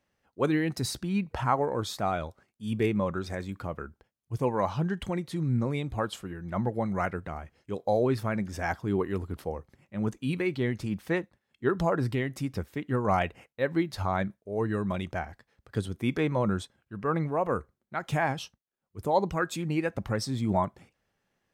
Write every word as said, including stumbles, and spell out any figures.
Whether you're into speed, power, or style, eBay Motors has you covered. With over one hundred twenty-two million parts for your number one ride or die, you'll always find exactly what you're looking for. And with eBay Guaranteed Fit, your part is guaranteed to fit your ride every time or your money back. Because with eBay Motors, you're burning rubber, not cash. With all the parts you need at the prices you want,